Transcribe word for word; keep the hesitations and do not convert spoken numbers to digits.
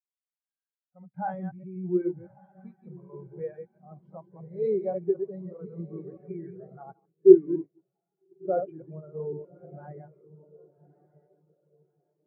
Sometimes he would tweak him a little bit on something. Hey, you got a good thing, you want to move over here and not two. Such is one of those tonight.